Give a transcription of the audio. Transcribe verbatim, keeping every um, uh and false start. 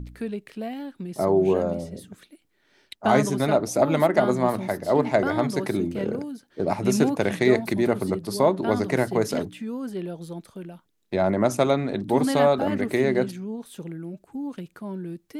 كل كلير مي سون او جامي سيسوفلي عايز ان انا بس قبل ما ارجع لازم اعمل حاجه. اول حاجه همسك ال- الاحداث التاريخيه الكبيره في الاقتصاد واذاكرها كويس قوي. يعني مثلا البورصه الامريكيه جت